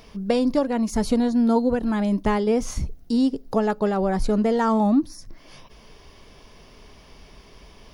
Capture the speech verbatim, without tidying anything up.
veinte organizaciones no gubernamentales y con la colaboración de la O M S